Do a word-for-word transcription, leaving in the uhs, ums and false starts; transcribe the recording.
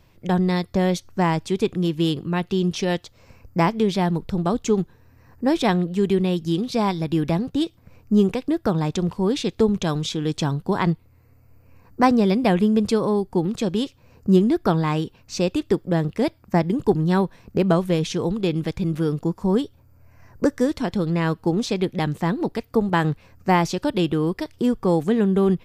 Donna Turch và Chủ tịch Nghị viện Martin Schulz đã đưa ra một thông báo chung, nói rằng dù điều này diễn ra là điều đáng tiếc, nhưng các nước còn lại trong khối sẽ tôn trọng sự lựa chọn của Anh. Ba nhà lãnh đạo Liên minh châu Âu cũng cho biết những nước còn lại sẽ tiếp tục đoàn kết và đứng cùng nhau để bảo vệ sự ổn định và thịnh vượng của khối. Bất cứ thỏa thuận nào cũng sẽ được đàm phán một cách công bằng và sẽ có đầy đủ các yêu cầu với London